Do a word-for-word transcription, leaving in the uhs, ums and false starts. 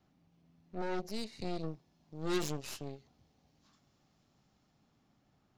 найди фильм выживший